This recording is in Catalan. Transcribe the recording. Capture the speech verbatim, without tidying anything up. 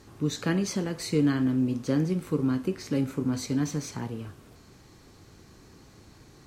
buscant i seleccionant en mitjans informàtics la informació necessària.